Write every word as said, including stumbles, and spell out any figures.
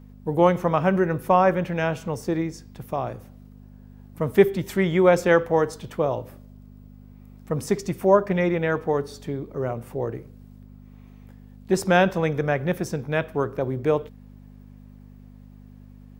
We're going from one hundred five international cities to five, from fifty-three U S airports to twelve, from sixty-four Canadian airports to around forty. Dismantling the magnificent network that we built